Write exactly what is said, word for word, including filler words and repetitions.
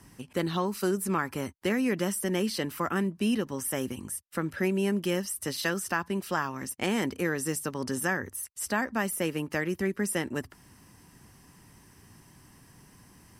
Then Whole Foods Market. They're your destination for unbeatable savings. From premium gifts to show-stopping flowers and irresistible desserts. Start by saving thirty-three percent with